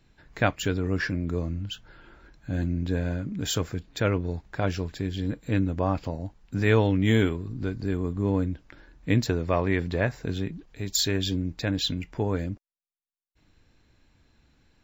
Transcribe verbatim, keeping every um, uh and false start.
capture the Russian guns, and uh, they suffered terrible casualties in, in the battle. They all knew that they were going into the Valley of Death, as it, it says in Tennyson's poem.